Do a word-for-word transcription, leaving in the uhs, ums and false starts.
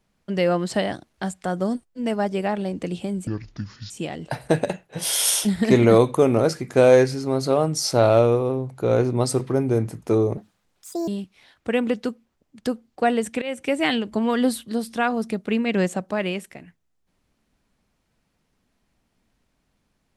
¿Dónde vamos a, hasta dónde va a llegar la inteligencia artificial? Qué loco, ¿no? Es que cada vez es más avanzado, cada vez es más sorprendente todo. Sí. Por ejemplo, ¿tú, tú cuáles crees que sean lo- como los, los trabajos que primero desaparezcan?